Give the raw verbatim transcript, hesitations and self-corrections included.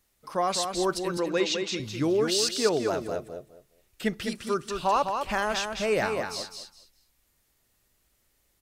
across sports in relation to your skill level, compete for top cash payouts,